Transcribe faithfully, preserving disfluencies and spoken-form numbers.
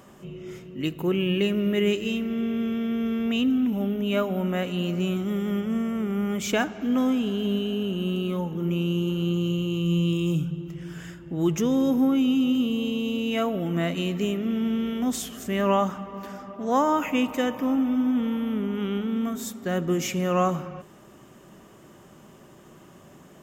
لكل امرئ منهم يومئذ شأن يغنيه وجوه يومئذ مسفرة ضاحكة مستبشرة